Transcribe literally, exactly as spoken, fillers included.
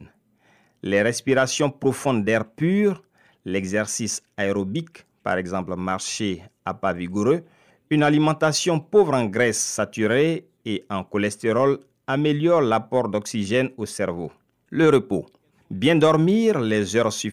Les respirations profondes d'air pur, l'exercice aérobique, par exemple marcher à pas vigoureux, une alimentation pauvre en graisses saturées et en cholestérol améliore l'apport d'oxygène au cerveau. Le repos. Bien dormir les heures suffisantes